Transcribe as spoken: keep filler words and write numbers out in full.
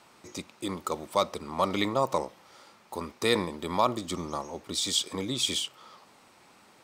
in Kabupaten Mandeling Natal contained in the Mandi Journal of Disease Analysis